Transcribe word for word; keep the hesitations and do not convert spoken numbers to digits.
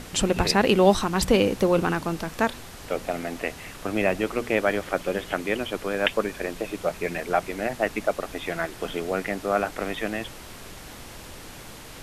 suele pasar, sí. Y luego jamás te, te vuelvan a contactar. Totalmente. Pues mira, yo creo que hay varios factores también, no se puede dar por diferentes situaciones. La primera es la ética profesional, pues igual que en todas las profesiones,